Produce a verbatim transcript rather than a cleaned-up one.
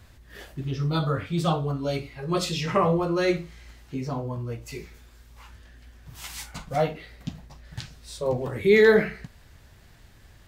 Because remember, he's on one leg. As much as you're on one leg, he's on one leg too. Right? So we're here.